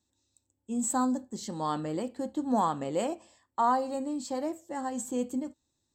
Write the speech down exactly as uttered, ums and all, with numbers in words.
İnsanlık dışı muamele, kötü muamele, ailenin şeref ve haysiyetini